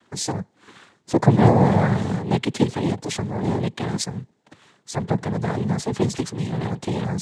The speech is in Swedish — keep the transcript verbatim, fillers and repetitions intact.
Så, så kan man ha mycket tillfälligheter som man lyckas. Som, som på den där som finns liksom hela tiden.